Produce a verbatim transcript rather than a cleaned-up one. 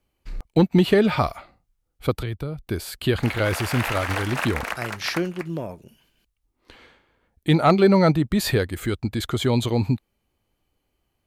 Und Michael H., Vertreter des Kirchenkreises in Fragen Religion. Einen schönen guten Morgen. In Anlehnung an die bisher geführten Diskussionsrunden